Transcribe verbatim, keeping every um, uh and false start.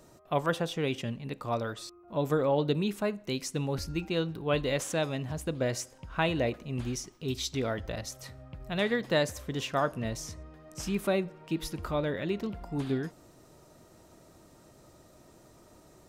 oversaturation in the colors. Overall, the Mi five takes the most detailed while the S seven has the best highlight in this H D R test. Another test for the sharpness, C five keeps the color a little cooler